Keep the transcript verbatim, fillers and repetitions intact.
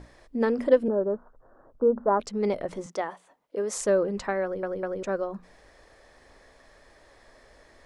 None could have noticed the exact minute of his death. It was so entirely early, early struggle.